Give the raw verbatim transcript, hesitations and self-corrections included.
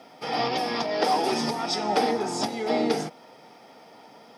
Always watching with a serious